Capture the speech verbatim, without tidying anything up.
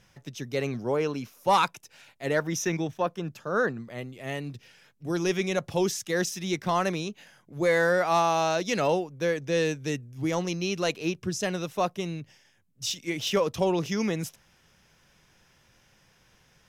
that you're getting royally fucked at every single fucking turn. And, and we're living in a post-scarcity economy where, uh, you know, the, the, the, we only need like eight percent of the fucking total humans.